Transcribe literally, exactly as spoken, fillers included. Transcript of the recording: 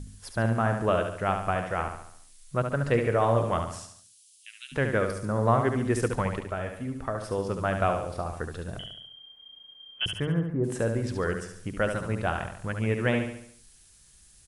spend my blood drop by drop. Let them take it all at once. Let their ghosts no longer be disappointed by a few parcels of my bowels offered to them. As soon as he had said these words, he presently died, when he had reigned